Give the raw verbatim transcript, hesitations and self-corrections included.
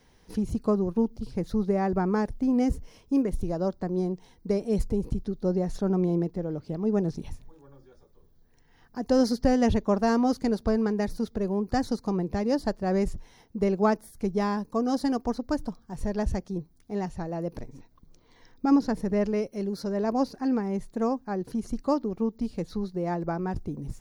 físico Durruti Jesús de Alba Martínez, investigador también de este Instituto de Astronomía y Meteorología. Muy buenos días. Muy buenos días a todos. A todos ustedes les recordamos que nos pueden mandar sus preguntas, sus comentarios a través del WhatsApp que ya conocen o, por supuesto, hacerlas aquí en la sala de prensa. Vamos a cederle el uso de la voz al maestro, al físico Durruti Jesús de Alba Martínez.